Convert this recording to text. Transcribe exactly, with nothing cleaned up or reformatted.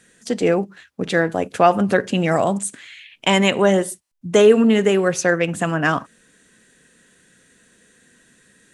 to do, which are like twelve and thirteen year olds. And it was, they knew they were serving someone else.